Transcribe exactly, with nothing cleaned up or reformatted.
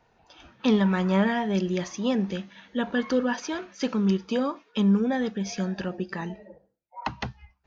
En la mañana del día siguiente, la perturbación se convirtió en una depresión tropical.